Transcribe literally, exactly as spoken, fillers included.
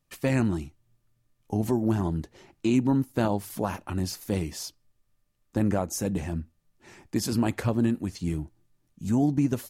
Family. Overwhelmed, Abram fell flat on his face. Then God said to him, "This is my covenant with you. You'll be the